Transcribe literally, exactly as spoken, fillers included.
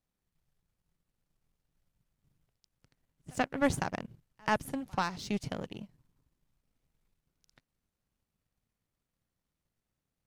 Step number seven, Epson Flash Utility.